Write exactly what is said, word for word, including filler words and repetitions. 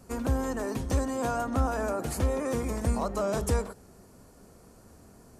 من الدنيا ما يكفيني عطيتك